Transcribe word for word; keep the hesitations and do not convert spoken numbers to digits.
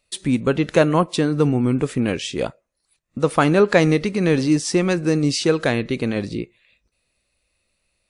speed, but it cannot change the moment of inertia. The final kinetic energy is same as the initial kinetic energy.